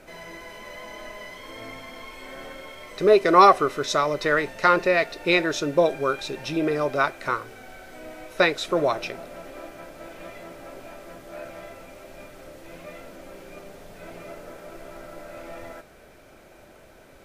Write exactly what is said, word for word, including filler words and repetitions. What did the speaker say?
To make an offer for Solitary, contact Anderson Boat Works at gmail dot com. Thanks for watching.